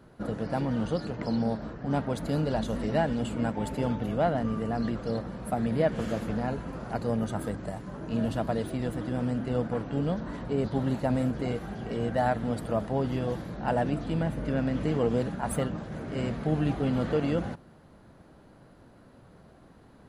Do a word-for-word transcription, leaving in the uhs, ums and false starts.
Interpretamos nosotros como una cuestión de la sociedad, no es una cuestión privada ni del ámbito familiar, porque al final a todos nos afecta. Y nos ha parecido efectivamente oportuno eh, públicamente eh, dar nuestro apoyo a la víctima, efectivamente, y volver a hacer eh, público y notorio